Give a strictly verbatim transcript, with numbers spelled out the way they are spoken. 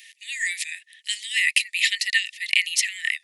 Moreover, a lawyer can be hunted up at any time.